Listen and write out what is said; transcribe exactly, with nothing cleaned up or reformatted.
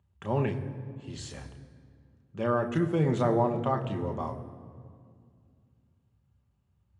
Tony, he said, there are two things I want to talk to you about.